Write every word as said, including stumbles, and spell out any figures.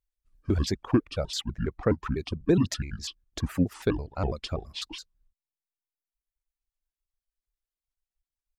who has equipped us with the appropriate abilities to fulfill our tasks.